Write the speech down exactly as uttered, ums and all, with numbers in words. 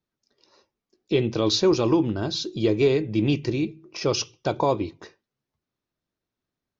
Entre els seus alumnes hi hagué Dmitri Xostakóvitx.